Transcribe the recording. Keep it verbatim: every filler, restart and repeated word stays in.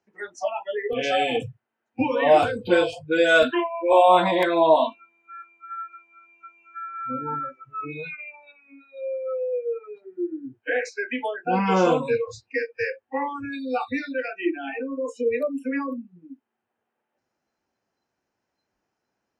Eh, antes de coño. Este tipo de tantos ah. son de los que te ponen la piel de gallina. En uno subidón, subidón.